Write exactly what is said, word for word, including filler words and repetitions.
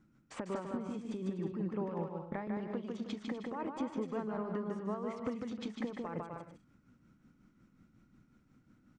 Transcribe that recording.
Согласно системе Югентрона, ранее политическая партия «Слуга народа» называлась политическая партия.